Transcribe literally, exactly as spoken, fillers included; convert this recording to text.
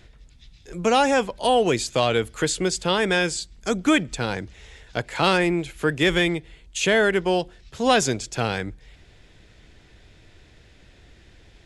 But I have always thought of Christmas time as a good time, a kind, forgiving, charitable, pleasant time.